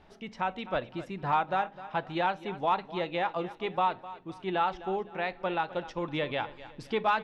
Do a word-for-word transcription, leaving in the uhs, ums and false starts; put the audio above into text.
उसकी छाती पर किसी धारदार हथियार से वार किया गया और उसके बाद उसकी लाश को ट्रैक पर लाकर छोड़ दिया गया। उसके बाद